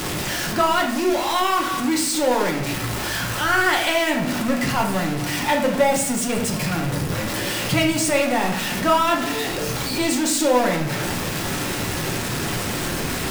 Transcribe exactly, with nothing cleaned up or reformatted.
God, you are restoring. I am recovering, and the best is yet to come. Can you say that? God is restoring.